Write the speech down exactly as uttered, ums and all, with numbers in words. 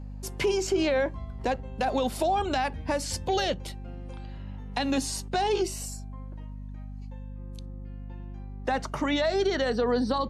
This piece here that, that will form that has split. And the space that's created as a result